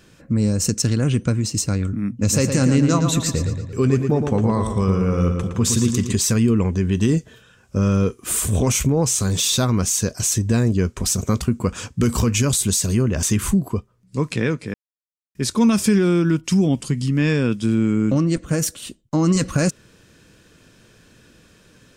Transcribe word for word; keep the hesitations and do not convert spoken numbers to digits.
Mais euh, cette série-là, j'ai pas vu ces sérioles. Mmh. Ça, ça a été un, un énorme, énorme succès. succès. Honnêtement, pour avoir, euh, pour posséder quelques sérioles en D V D, euh, franchement, c'est un charme assez, assez dingue pour certains trucs, quoi. Buck Rogers, le sériole est assez fou, quoi. Ok, ok. Est-ce qu'on a fait le, le tour, entre guillemets, de... On y est presque. On y est presque.